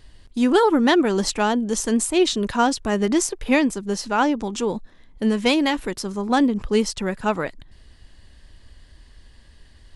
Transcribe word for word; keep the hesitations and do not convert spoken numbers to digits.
You will remember, Lestrade, the sensation caused by the disappearance of this valuable jewel and the vain efforts of the London police to recover it.